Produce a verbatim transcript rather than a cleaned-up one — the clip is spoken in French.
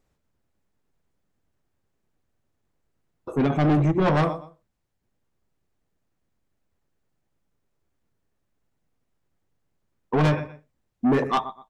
C'est la famille du Nord, hein? Ouais. Mais ah,